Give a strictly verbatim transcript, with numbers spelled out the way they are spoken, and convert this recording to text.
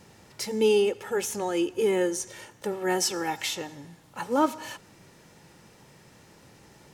to me personally, is the resurrection. I love